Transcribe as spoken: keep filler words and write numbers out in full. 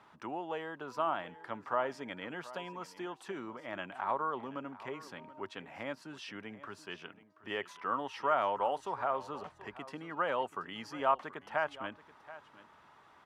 Dual-layer design comprising an inner stainless steel tube and an outer aluminum casing, which enhances shooting precision. The external shroud also houses a Picatinny rail for easy optic attachment